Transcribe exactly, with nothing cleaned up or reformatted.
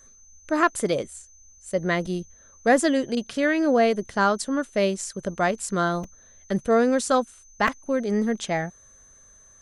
"Perhaps it is," said Maggie, resolutely clearing away the clouds from her face with a bright smile and throwing herself backward in her chair.